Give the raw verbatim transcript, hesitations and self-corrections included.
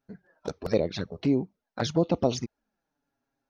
El poder executiu es vota pels diputats.